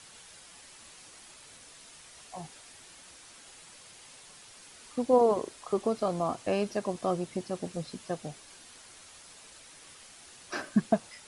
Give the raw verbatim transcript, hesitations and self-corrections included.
어, 그거, 그거잖아. 에이제곱 더하기 비제곱은 씨제곱.